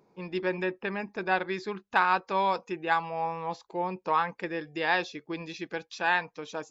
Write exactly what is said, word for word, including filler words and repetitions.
Indipendentemente dal risultato, ti diamo uno sconto anche del dieci-quindici per cento, cioè